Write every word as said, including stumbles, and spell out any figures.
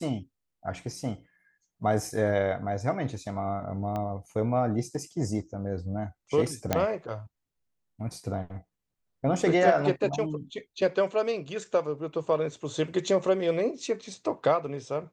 sim, acho que sim. Mas, é, mas realmente, assim, é uma, é uma- foi uma lista esquisita mesmo, né? Achei Foi estranho, estranho, cara. muito estranho. Eu não Foi cheguei estranho, a. porque Não, até tinha, um, não- tinha, tinha até um flamenguista que tava. Eu tô falando isso pra você, porque tinha um flamenguista. Eu nem tinha, tinha se tocado nisso, sabe?